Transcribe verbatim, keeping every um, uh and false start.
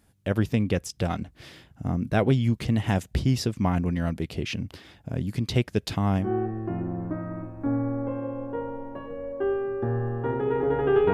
everything gets done. Um, that way you can have peace of mind when you're on vacation. Uh, you can take the time